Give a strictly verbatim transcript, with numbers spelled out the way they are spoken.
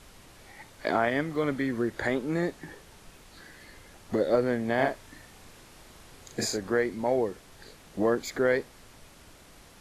I am going to be repainting it, but other than that, it's a great mower. Works great.